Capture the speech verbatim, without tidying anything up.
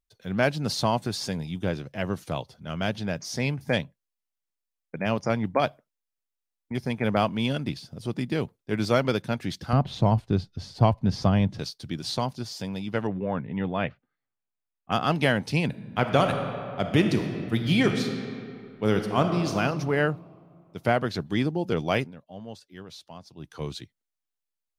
And imagine the softest thing that you guys have ever felt. Now imagine that same thing, but now it's on your butt. You're thinking about MeUndies. That's what they do. They're designed by the country's top softest softness scientists to be the softest thing that you've ever worn in your life. I I'm guaranteeing it. I've done it. I've been doing it for years. Whether it's undies, loungewear, the fabrics are breathable, they're light, and they're almost irresponsibly cozy.